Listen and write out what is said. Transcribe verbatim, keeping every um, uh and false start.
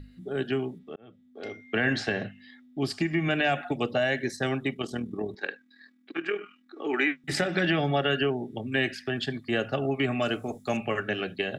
अ, जो अ अ, ब्रांड्स हैं, उसकी भी मैंने आपको बताया कि सेवेंटी परसेंट ग्रोथ है। तो जो उड़ीसा का जो हमारा जो हमने एक्सपेंशन किया था, वो भी हमारे को कम पड़ने लग गया है।